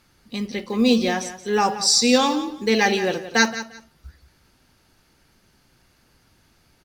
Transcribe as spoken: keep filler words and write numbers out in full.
entre comillas, la opción de la libertad.